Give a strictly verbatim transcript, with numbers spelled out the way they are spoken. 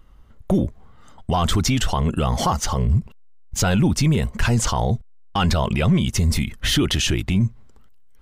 故挖出机床软化层，在路基面开槽，按照两米间距设置水钉，